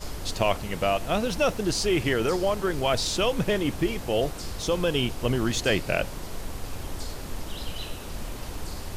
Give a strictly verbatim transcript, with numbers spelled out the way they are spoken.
is talking about, oh, there's nothing to see here. They're wondering why so many people, so many, let me restate that.